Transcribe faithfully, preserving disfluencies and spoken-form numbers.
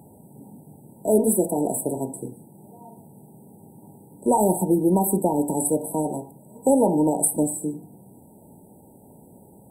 ليش تعال أثر غدي؟ لا يا حبيبي ما في داعي تعذب حالك، ولا مناقص نفسي.